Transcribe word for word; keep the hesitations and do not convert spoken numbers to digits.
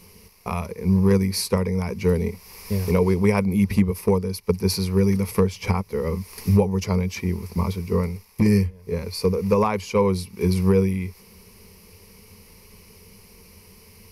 uh, in really starting that journey. Yeah. You know, we, we had an E P before this, but this is really the first chapter of what we're trying to achieve with Master Jordan. Yeah. Yeah, so the, the live show is, is really...